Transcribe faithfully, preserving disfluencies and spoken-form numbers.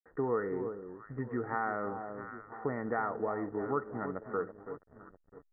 story did you have planned out while you were working on the first book?